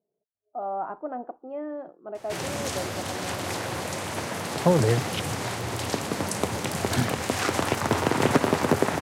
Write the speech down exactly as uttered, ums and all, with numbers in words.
Eee, aku nangkepnya mereka itu dari potongan Oh, udah ya?